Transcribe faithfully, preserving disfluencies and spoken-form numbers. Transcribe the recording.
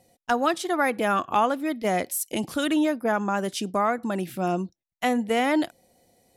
I want you to write down all of your debts, including your grandma that you borrowed money from, and then